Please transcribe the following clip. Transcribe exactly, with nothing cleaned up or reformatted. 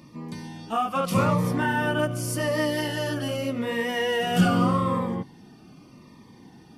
Of a twelfth man at silly middle.